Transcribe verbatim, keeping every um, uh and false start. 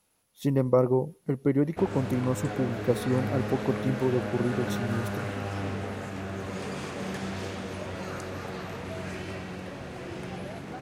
Sin embargo, el periódico continuó su publicación al poco tiempo de ocurrido el siniestro.